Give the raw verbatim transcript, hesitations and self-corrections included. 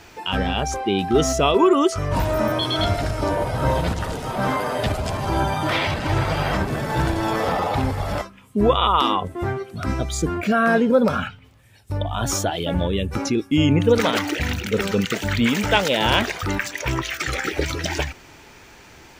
ada Stegosaurus. Wow, mantap sekali teman-teman. Wah, saya mau yang kecil ini teman-teman, berbentuk bintang ya.